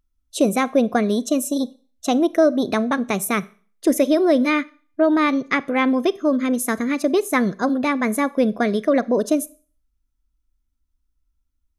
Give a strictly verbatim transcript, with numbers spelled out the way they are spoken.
Chuyển giao quyền quản lý Chelsea, tránh nguy cơ bị đóng băng tài sản. Chủ sở hữu người Nga Roman Abramovich hôm hai mươi sáu tháng hai cho biết rằng ông đang bàn giao quyền quản lý câu lạc bộ Chelsea